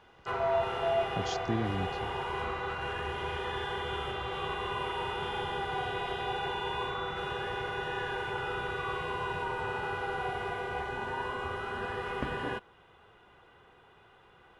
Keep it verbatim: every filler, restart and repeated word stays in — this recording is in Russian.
По четыре найти.